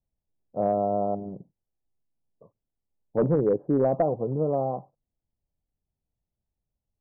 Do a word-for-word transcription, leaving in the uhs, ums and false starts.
呃，馄饨也是啦，拌馄饨啦。